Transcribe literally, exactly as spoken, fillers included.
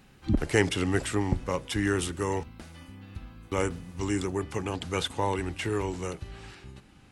I came to the mix room about two years ago. I believe that we're putting out the best quality material that